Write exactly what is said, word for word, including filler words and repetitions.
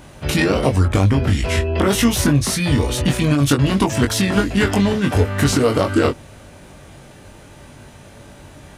Kia Averdado Beach. Precios sencillos y financiamiento flexible y económico que se adapte a